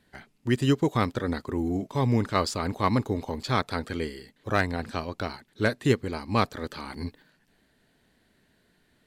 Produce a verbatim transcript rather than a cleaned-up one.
วิทยุเพื่อความตระหนักรู้ข้อมูลข่าวสารความมั่นคงของชาติทางทะเลรายงานข่าวอากาศและเทียบเวลามาตรฐาน